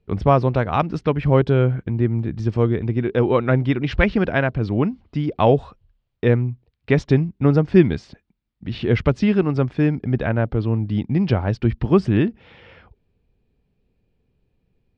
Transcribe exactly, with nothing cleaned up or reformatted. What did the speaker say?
Und zwar Sonntagabend ist, glaube ich, heute, in dem diese Folge in der geht, äh, online geht. Und ich spreche mit einer Person, die auch ähm, Gästin in unserem Film ist. Ich äh, spaziere in unserem Film mit einer Person, die Ninja heißt, durch Brüssel.